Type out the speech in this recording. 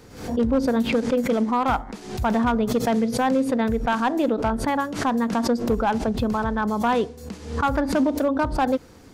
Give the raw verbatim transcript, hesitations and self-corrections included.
ibu sedang syuting film horor. Padahal Nikita Mirzani sedang ditahan di rutan Serang karena kasus dugaan pencemaran nama baik. Hal tersebut terungkap saat